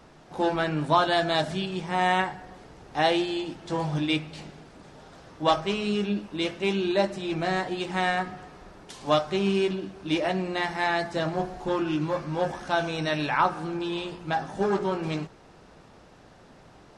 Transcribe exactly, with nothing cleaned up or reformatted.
من ظلم فيها أي تهلك. وقيل لقلة مائها، وقيل لأنها تمك المخ من العظم مأخوذ من